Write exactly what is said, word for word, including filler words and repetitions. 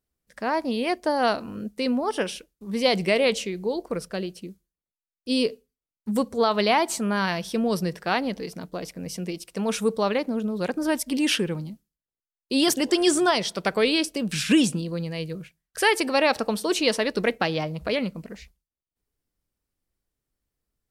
ткани. И это ты можешь взять горячую иголку, раскалить ее и выплавлять на химозной ткани, то есть на пластиковой, на синтетике, ты можешь выплавлять нужный узор. Это называется гелиширование. И если ты не знаешь, что такое есть, ты в жизни его не найдешь. Кстати говоря, в таком случае я советую брать паяльник. Паяльником проще.